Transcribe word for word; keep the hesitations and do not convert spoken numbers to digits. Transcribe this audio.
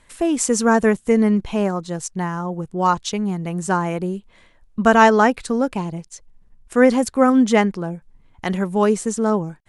Face is rather thin and pale just now with watching and anxiety, but I like to look at it, for it has grown gentler, and her voice is lower,